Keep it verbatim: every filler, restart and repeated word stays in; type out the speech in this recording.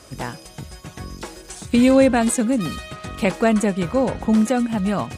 비오에이 방송은 객관적이고 공정하며